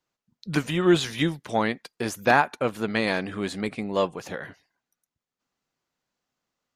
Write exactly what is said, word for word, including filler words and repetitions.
The viewer's viewpoint is that of the man who is making love with her.